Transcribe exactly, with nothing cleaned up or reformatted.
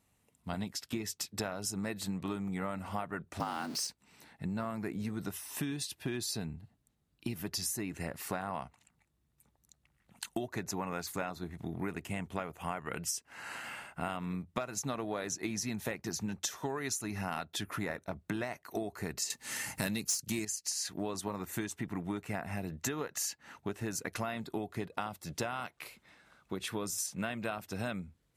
My next guest does. Imagine blooming your own hybrid plant and knowing that you were the first person ever to see that flower. Orchids are one of those flowers where people really can play with hybrids, um, but it's not always easy. In fact, it's notoriously hard to create a black orchid. Our next guest was one of the first people to work out how to do it with his acclaimed orchid After Dark, which was named after him.